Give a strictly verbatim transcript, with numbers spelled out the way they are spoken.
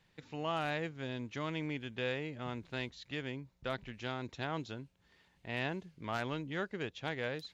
Live, and joining me today on Thanksgiving, Doctor John Townsend and Milan Yurkovich. Hi, guys.